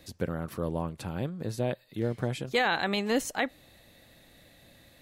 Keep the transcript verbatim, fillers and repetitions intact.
has been around for a long time. Is that your impression? Yeah, I mean, this I